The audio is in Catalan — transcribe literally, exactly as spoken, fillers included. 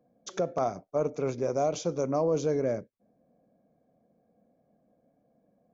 escapar per traslladar-se de nou a Zagreb.